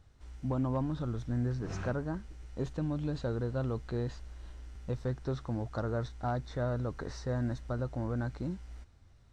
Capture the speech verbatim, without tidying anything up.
Bueno, vamos a los lentes de descarga. Este mod les agrega lo que es efectos como cargar hacha, lo que sea en espalda, como ven aquí.